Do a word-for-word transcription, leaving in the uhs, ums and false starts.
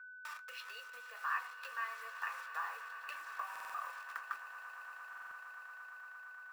besteht mit der Marktgemeinde Sankt Veit im Vorort.